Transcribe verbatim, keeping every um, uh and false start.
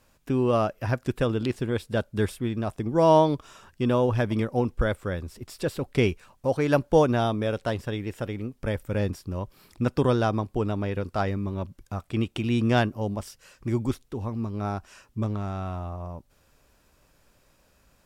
to uh, I have to tell the listeners that there's really nothing wrong, you know, having your own preference. It's just okay. Okay lang po na meron tayong sarili-sariling preference, no? Natural lamang po na mayroon tayong mga uh, kinikilingan o mas nagugustuhang mga mga